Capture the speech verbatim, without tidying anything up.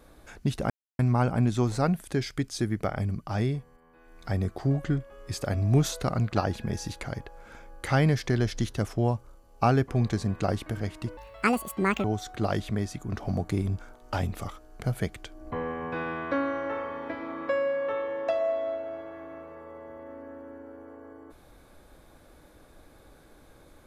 Nicht einmal eine so sanfte Spitze wie bei einem Ei, eine Kugel, ist ein Muster an Gleichmäßigkeit. Keine Stelle sticht hervor, alle Punkte sind gleichberechtigt. Alles ist makellos, gleichmäßig und homogen, einfach perfekt.